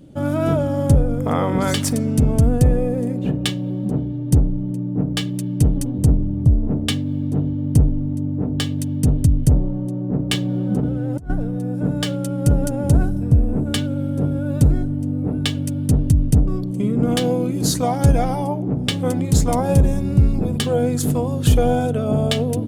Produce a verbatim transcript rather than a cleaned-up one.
I'm acting weird. You know you slide out and you slide in with graceful shadow.